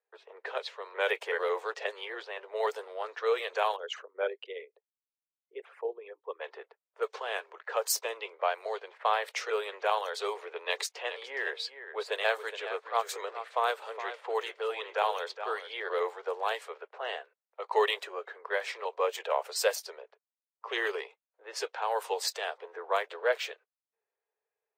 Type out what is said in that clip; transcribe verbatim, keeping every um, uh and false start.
in cuts from Medicare over ten years and more than one trillion dollars from Medicaid. If fully implemented, the plan would cut spending by more than five trillion dollars over the next ten years, with an average of approximately five hundred forty billion dollars per year over the life of the plan, according to a Congressional Budget Office estimate. Clearly, this is a powerful step in the right direction.